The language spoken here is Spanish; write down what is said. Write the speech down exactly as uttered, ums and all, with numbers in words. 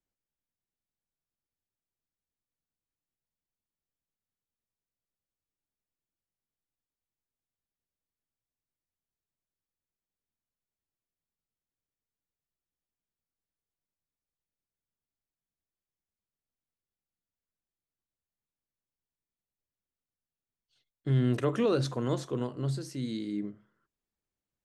Mm, creo que lo desconozco, no, no sé si...